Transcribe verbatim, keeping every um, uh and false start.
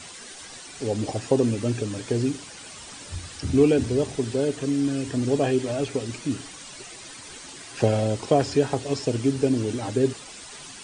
ومخفضة من البنك المركزي، لولا التدخل ده كان كان الوضع هيبقى أسوأ بكتير. فقطاع السياحة اتأثر جدا، والأعداد